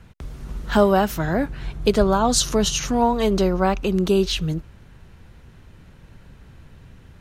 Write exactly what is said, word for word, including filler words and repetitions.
However, it allows for strong and direct engagement